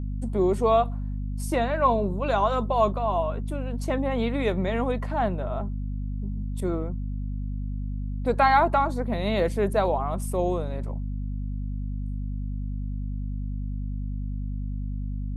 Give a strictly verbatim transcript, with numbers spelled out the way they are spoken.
比如说写那种无聊的报告，就是千篇一律，也没人会看的，就对大家当时肯定也是在网上搜的那种。